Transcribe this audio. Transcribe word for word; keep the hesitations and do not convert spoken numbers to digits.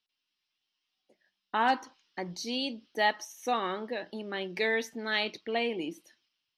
Add a G Dep song in my Girls Night playlist.